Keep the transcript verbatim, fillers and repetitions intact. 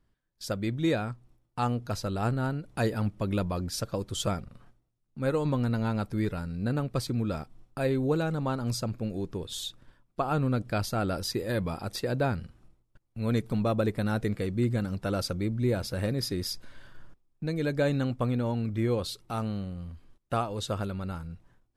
Sa Biblia, ang kasalanan ay ang paglabag sa kautusan. Mayroong mga nangangatwiran na nang pasimula ay wala naman ang sampung utos. Paano nagkasala si Eva at si Adan? Ngunit kung babalikan natin, kaibigan, ang tala sa Biblia sa Genesis, nang ilagay ng Panginoong Diyos ang tao sa halamanan,